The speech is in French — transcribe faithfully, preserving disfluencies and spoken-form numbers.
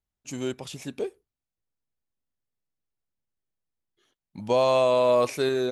Tu veux y participer? Bah, c'est